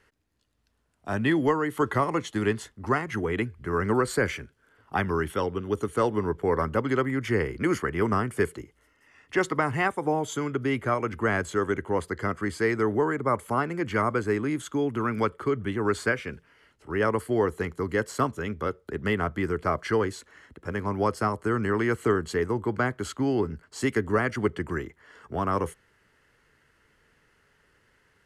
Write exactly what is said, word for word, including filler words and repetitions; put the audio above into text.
A new worry for college students graduating during a recession. I'm Murray Feldman with the Feldman Report on W W J News Radio nine fifty. Just about half of all soon-to-be college grads surveyed across the country say they're worried about finding a job as they leave school during what could be a recession. Three out of four think they'll get something, but it may not be their top choice. Depending on what's out there, nearly a third say they'll go back to school and seek a graduate degree. One out of